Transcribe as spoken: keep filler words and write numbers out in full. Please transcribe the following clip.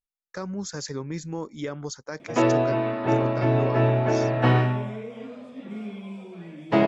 Camus hace lo mismo y ambos ataques chocan, derrotando a ambos.